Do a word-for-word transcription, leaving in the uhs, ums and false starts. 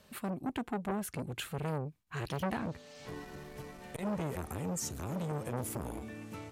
von Ute Pobolski utworzył. Herzlichen Dank. N D R eins Radio M V